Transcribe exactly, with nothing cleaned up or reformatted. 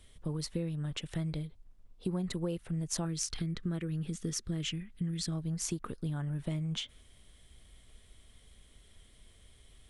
but was very much offended. He went away from the Tsar's tent muttering his displeasure and resolving secretly on revenge.